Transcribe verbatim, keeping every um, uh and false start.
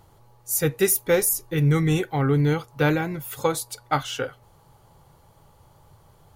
Cette espèce est nommée en l'honneur d'Alan Frost Archer.